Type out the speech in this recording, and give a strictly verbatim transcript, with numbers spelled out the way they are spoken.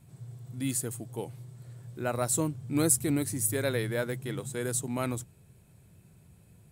Dice Foucault, la razón no es que no existiera la idea de que los seres humanos